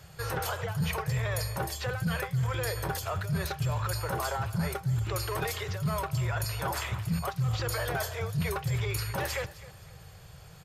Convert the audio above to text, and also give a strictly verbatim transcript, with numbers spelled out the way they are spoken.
हथियार छोड़े हैं, चलाना नहीं भूले। अगर इस चौखट पर बारात आई तो टोले की जगह उनकी अर्थियां उठेगी और सबसे पहले अर्थी उसकी उठेगी जिसके